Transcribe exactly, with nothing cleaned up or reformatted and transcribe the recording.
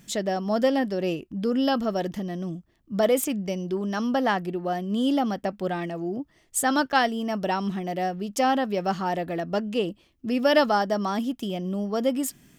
ವಂಶದ ಮೊದಲ ದೊರೆ ದುರ್ಲಭವರ್ಧನನು ಬರೆಸಿದ್ದೆಂದು ನಂಬಲಾಗಿರುವ ನೀಲಮತ ಪುರಾಣವು ಸಮಕಾಲೀನ ಬ್ರಾಹ್ಮಣರ ವಿಚಾರ-ವ್ಯವಹಾರಗಳ ಬಗ್ಗೆ ವಿವರವಾದ ಮಾಹಿತಿಯನ್ನು ಒದಗಿಸುತ್ತದೆ.